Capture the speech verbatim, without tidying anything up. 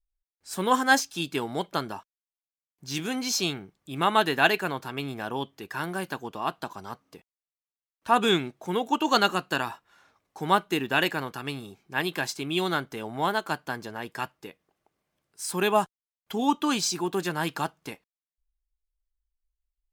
その話聞いて思ったんだ。自分自身今まで誰かのためになろうって考えたことあったかなって。多分このことがなかったら困ってる誰かのために何かしてみようなんて思わなかったんじゃないかって。それは尊い仕事じゃないかって。